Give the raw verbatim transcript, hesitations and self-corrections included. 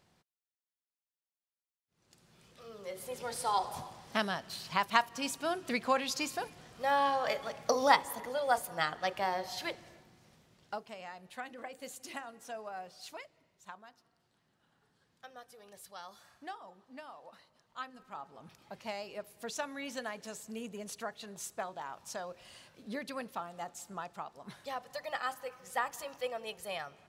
Mm, this needs more salt. How much? Half, half a teaspoon? Three quarters teaspoon? No, it, like less, like a little less than that, like a schwit. Okay, I'm trying to write this down. So uh, schwit is how much? I'm not doing this well. No, no, I'm the problem, okay? If for some reason, I just need the instructions spelled out. So you're doing fine, that's my problem. Yeah, but they're gonna ask the exact same thing on the exam.